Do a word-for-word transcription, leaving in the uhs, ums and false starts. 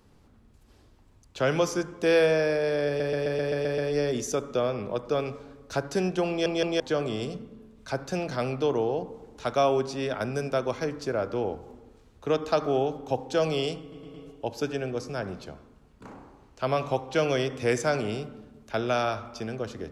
젊었을 때에 있었던 어떤 같은 종류의 걱정이 같은 강도로 다가오지 않는다고 할지라도 그렇다고 걱정이 없어지는 것은 아니죠. 다만 걱정의 대상이 달라지는 것이겠죠.